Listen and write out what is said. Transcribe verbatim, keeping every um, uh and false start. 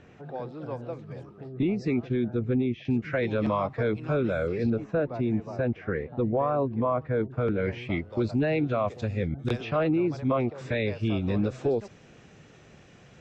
causes of the wealth. These include the Venetian trader Marco Polo in the thirteenth century. The wild Marco Polo sheep was named after him. The Chinese monk Fei Hin in the fourth